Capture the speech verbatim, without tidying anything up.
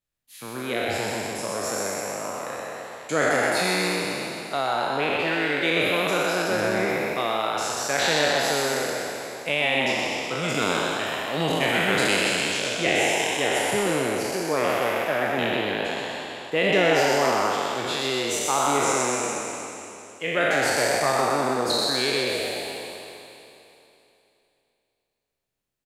three episodes, sorry, so uh, directed two uh, late period Game of Thrones episodes, uh, Succession episode, and but he's not almost every first game show. Yes, yes, billions, good way of everything doing it. Then does One, which is obviously, in retrospect, probably the most creative